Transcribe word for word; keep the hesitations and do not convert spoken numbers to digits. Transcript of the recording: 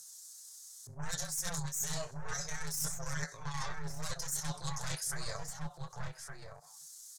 We're just gonna listen. We're here to support. Mom, what does help look like for you? What does help look like for you?